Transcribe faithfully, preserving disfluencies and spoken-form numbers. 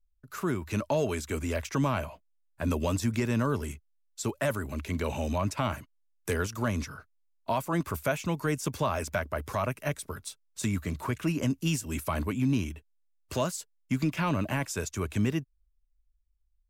crew can always go the extra mile, and the ones who get in early so everyone can go home on time. There's Grainger, offering professional-grade supplies backed by product experts so you can quickly and easily find what you need. Plus, you can count on access to a committed